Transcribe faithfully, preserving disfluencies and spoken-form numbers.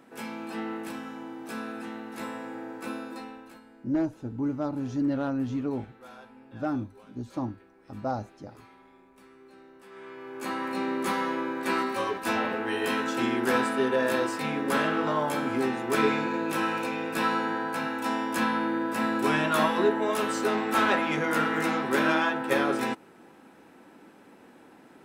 neuf boulevard Général Giraud, vingt deux cents à Bastia. Upon the ridge he rested as he went along his way, when all at once a mighty herd of red-eyed cows